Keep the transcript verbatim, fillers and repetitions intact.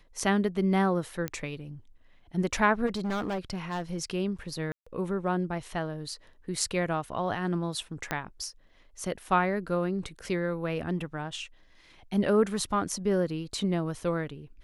sounded the knell of fur trading, and the trapper did not like to have his game preserve overrun by fellows who scared off all animals from traps, set fire going to clear away underbrush, and owed responsibility to no authority.